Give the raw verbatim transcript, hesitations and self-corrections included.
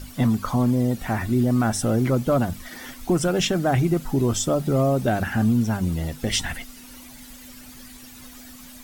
امکان تحلیل مسائل را دارند. گزارش وحید پوراستاد را در همین زمینه بشنوید.